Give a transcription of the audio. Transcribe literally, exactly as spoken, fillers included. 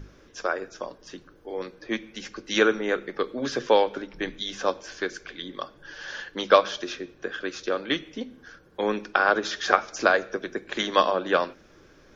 zweitausendzweiundzwanzig. Und heute diskutieren wir über Herausforderungen beim Einsatz fürs Klima. Mein Gast ist heute Christian Lüthi und er ist Geschäftsleiter bei der Klimaallianz.